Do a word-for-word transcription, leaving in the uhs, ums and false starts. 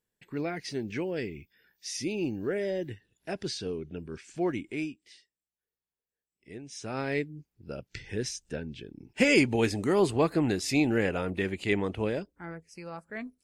Relax and enjoy Seeing Red, episode number forty-eight, Inside the Piss Dungeon. Hey, boys and girls, welcome to Seeing Red. I'm David K. Montoya. I'm Rebecca C. Lofgren.